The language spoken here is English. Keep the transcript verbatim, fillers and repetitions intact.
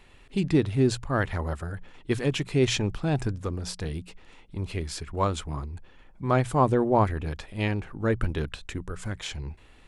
He did his part, however. If education planted the mistake, in case it was one, my father watered it and ripened it to perfection.